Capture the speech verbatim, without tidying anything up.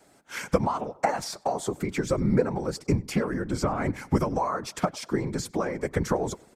The Model S also features a minimalist interior design with a large touchscreen display that controls